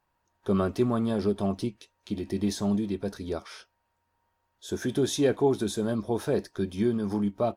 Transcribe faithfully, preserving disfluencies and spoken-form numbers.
comme un témoignage authentique qu'il était descendu des patriarches. Ce fut aussi à cause de ce même prophète que Dieu ne voulut pas